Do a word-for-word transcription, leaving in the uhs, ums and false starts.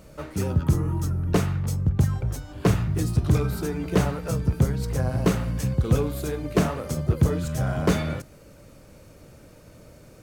It's the close encounter of the first kind. Close encounter of the first kind.